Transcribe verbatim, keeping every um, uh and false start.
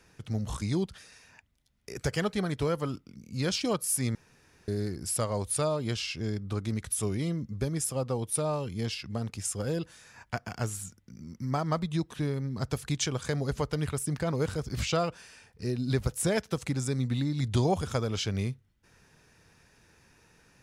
מומחיות. תקן אותי אם אני טועה, אבל יש יועצים, שר האוצר, יש דרגים מקצועיים, במשרד האוצר יש בנק ישראל, אז מה, מה בדיוק התפקיד שלכם, או איפה אתם נכנסים כאן, או איך אפשר לבצע את התפקיד הזה מבלי לדרוך אחד על השני?